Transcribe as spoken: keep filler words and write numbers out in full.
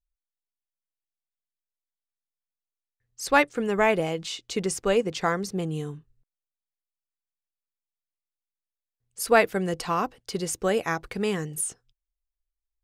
Swipe from the right edge to display the Charms menu. Swipe from the top to display app commands.